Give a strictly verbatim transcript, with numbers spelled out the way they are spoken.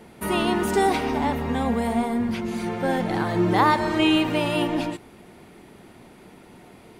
Seems to have no end, but I'm not leaving.